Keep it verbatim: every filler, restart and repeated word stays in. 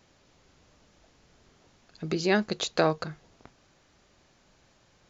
обезьянка читалка